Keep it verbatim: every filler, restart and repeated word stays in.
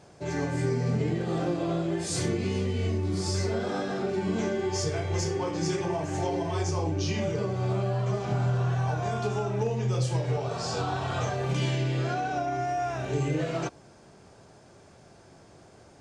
Será que você pode dizer de uma forma mais audível? Aumenta o volume da sua voz.